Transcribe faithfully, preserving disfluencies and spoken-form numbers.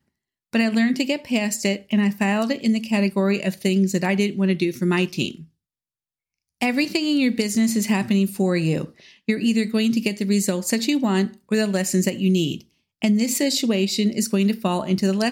But I learned to get past it, and I filed it in the category of things that I didn't want to do for my team. Everything in your business is happening for you. You're either going to get the results that you want or the lessons that you need. And this situation is going to fall into the lesson